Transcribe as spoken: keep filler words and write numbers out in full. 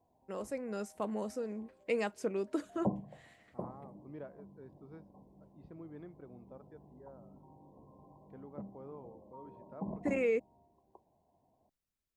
conocen, no es famoso en, en absoluto. Ah, pues mira, entonces hice muy bien en preguntarte a ti a qué lugar puedo, puedo visitar, porque Sí,